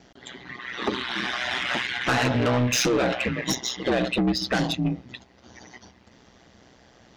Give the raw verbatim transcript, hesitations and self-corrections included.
I have known true alchemists, the alchemists continued.